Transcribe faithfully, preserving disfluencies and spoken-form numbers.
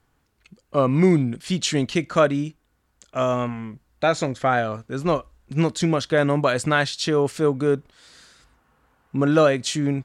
uh, Moon featuring Kid Cudi. Um, that song's fire. There's not not too much going on, but it's nice, chill, feel good, melodic tune.